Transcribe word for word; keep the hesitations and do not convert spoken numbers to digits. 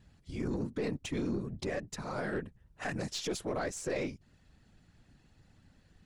You've been too dead tired, and that's just what I say.